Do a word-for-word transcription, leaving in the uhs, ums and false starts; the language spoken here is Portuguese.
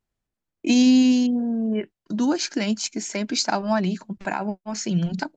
E duas clientes que sempre estavam ali, compravam, assim, muita